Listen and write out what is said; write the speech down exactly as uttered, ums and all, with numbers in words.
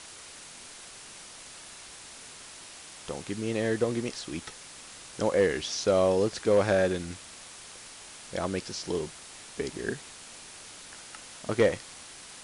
Don't give me an error. Don't give me sweet. No errors. So let's go ahead and yeah, I'll make this a little bigger. Okay.